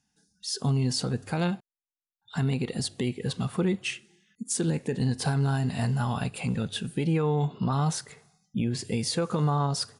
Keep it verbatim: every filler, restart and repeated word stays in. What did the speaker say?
It's only a solid color. I make it as big as my footage. It's selected in the timeline, and now I can go to video, mask, use a circle mask,